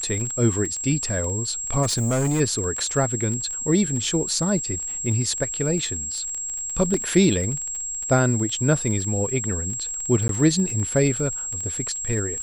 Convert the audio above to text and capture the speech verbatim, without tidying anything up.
gloating over its details, parsimonious or extravagant, or even short-sighted in his speculations. Public feeling, than which nothing is more ignorant, would have risen in favour of the Fixed Period.